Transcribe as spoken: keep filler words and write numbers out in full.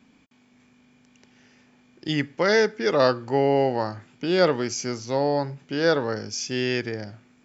ип пирогова первый сезон первая серия